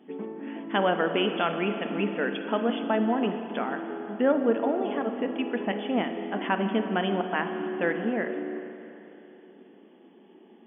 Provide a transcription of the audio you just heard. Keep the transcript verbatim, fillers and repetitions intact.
However, based on recent research published by Morningstar, Bill would only have a fifty percent chance of having his money last thirty years.